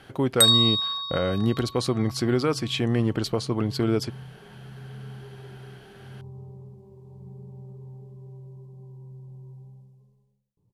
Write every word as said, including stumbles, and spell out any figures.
Какой-то они э, не приспособлены к цивилизации, чем менее приспособлены к цивилизации.